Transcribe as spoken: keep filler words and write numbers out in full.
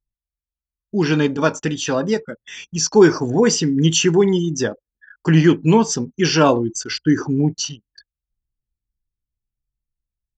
Ужинает двадцать три человека, из коих восемь ничего не едят, клюют носом и жалуются, что их мутит.